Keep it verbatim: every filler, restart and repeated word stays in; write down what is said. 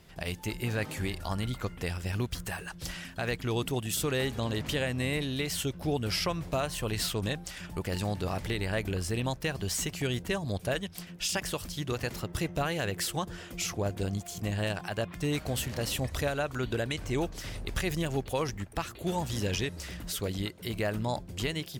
a été évacué en hélicoptère vers l'hôpital. Avec le retour du soleil dans les Pyrénées, les secours ne chôment pas sur les sommets. L'occasion de rappeler les règles élémentaires de sécurité en montagne. Chaque sortie doit être préparée avec soin. Choix d'un itinéraire adapté, consultation préalable de la météo et prévenir vos proches du parcours envisagé. Soyez également bien équipés